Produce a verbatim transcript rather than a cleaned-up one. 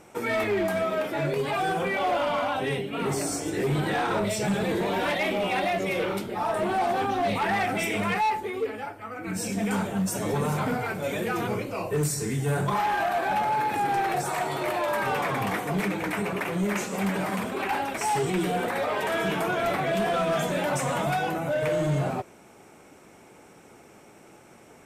El Sevilla. Sevilla.